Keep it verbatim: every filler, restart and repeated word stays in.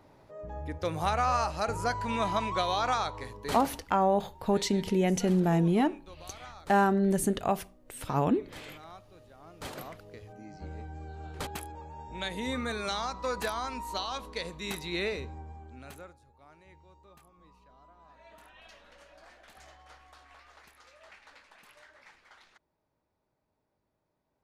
कि तुम्हारा हर ज़ख्म हम गवारा कहते. Oft auch Coaching-Klientinnen bei mir. Ähm, das sind oft Frauen. नहीं मिलना तो जान साफ कह दीजिए. नजर झुकाने को तो हम इशारा.